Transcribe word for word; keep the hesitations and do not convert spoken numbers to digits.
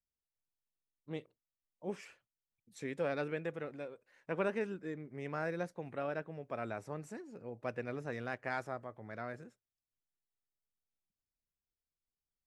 Mi... Uf, sí, todavía las vende, pero la... ¿Recuerda que el- eh, mi madre las compraba era como para las once o para tenerlas ahí en la casa, para comer a veces?